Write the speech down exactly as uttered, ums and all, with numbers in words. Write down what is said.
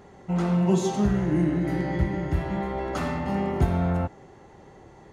on the street.